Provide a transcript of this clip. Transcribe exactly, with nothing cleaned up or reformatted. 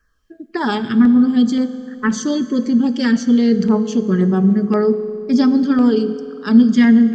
টা আমার মনে হয় যে আসল প্রতিভাকে আসলে ধ্বংস করে, বা মনে করো এই যেমন ধরো এই অনেক জায়গায়